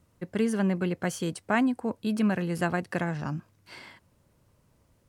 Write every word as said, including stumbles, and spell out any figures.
призваны были посеять панику и деморализовать горожан.